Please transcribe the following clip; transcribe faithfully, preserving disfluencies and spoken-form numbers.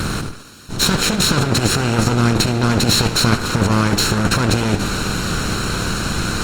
Section seventy-three of the nineteen ninety-six Act provides for a twenty-eight